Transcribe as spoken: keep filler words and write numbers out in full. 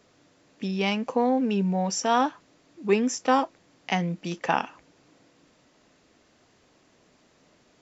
Bianco Mimosa Wingstop and Bika